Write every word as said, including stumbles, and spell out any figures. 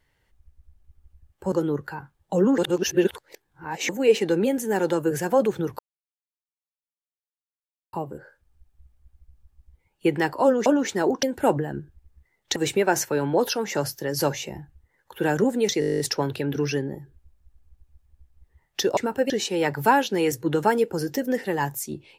Podonurka. Asiwuje się do międzynarodowych zawodów nurkowych. Jednak Oluś, Oluś nauczył ten problem. Czy wyśmiewa swoją młodszą siostrę Zosię, która również jest członkiem drużyny. Czy Oluś ma pewność się, jak ważne jest budowanie pozytywnych relacji